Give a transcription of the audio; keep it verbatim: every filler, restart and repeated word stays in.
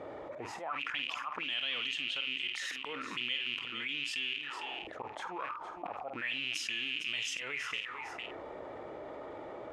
Især omkring trappen er der jo ligesom sådan et skund imellem på den ene side tortur og på den anden side massage.